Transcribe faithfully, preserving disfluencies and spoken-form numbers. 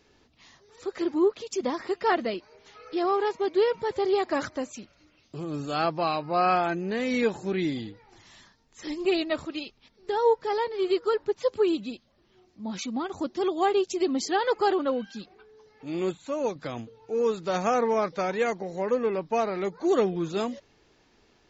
فکر به وکړي چې دا ښه کار دی، یوه ورځ به دوی هم په تریاک اخته سي. دا بابا نه یې خوري. څنګه یې نه خوري؟ دا اووه کلن دي ګل په څه پوهېږي؟ ماشومان خو تل غواړي چې د مشرانو کارونه وکړي. نو څه وکړم؟ اوس د هر وار تریاکو خوړلو لپاره له کوره ووځم؟